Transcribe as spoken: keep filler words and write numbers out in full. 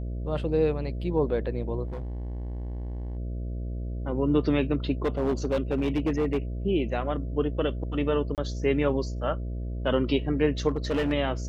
তো আসলে মানে কি বলবো এটা নিয়ে বলো তো? না বন্ধু, তুমি একদম ঠিক কথা বলছো। কারণ কি আমি এদিকে যে দেখি যে আমার পরিবার পরিবারও তোমার সেমই অবস্থা। কারণ কি এখানকার ছোট ছেলে মেয়ে আছে,